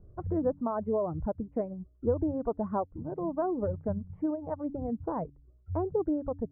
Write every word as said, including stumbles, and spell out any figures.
After this module on puppy training, you'll be able to help little Rover from chewing everything in sight, and you'll be able to